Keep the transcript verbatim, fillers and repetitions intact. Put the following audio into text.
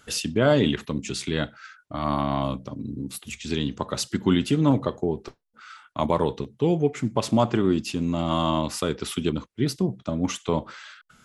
себя или в том числе там, с точки зрения пока спекулятивного какого-то оборота, то, в общем, посматривайте на сайты судебных приставов, потому что